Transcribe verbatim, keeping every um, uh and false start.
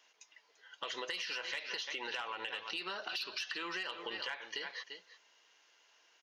Els mateixos efectes tindrà la negativa a subscriure el contracte